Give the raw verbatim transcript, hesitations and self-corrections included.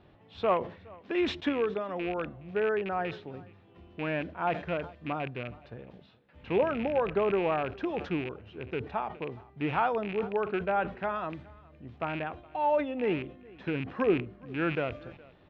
So these two are going to work very nicely when I cut my ducktails. To learn more, go to our tool tours at the top of the highland woodworker dot com. You find out all you need to improve your ducktail.